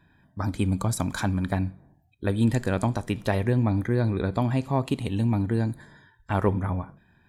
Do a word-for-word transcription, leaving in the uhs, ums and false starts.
บางทีมันก็สำคัญเหมือนกันแล้วยิ่งถ้าเกิดเราต้องตัดสินใจเรื่องบางเรื่องหรือเราต้องให้ข้อคิดเห็นเรื่องบางเรื่องอารมณ์เราอะ